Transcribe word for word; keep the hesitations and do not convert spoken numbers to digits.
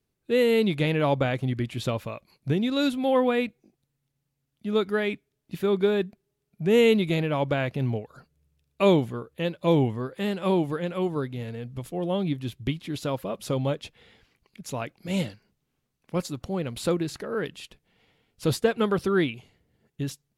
Then you gain it all back and you beat yourself up. Then you lose more weight. You look great. You feel good. Then you gain it all back and more. Over and over and over and over again. And before long, you've just beat yourself up so much. It's like, man, what's the point? I'm so discouraged. So step number three is